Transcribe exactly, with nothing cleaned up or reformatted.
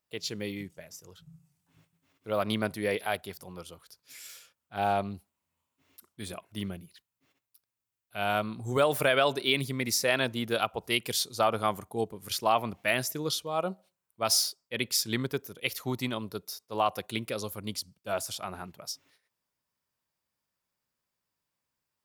catchen met je pijnstiller. Terwijl dat niemand u eigenlijk heeft onderzocht. Um, dus ja, op die manier. Um, hoewel vrijwel de enige medicijnen die de apothekers zouden gaan verkopen verslavende pijnstillers waren, was R X Limited er echt goed in om het te laten klinken alsof er niks duisters aan de hand was.